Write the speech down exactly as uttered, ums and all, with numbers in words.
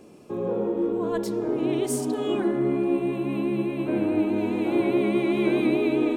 What mystery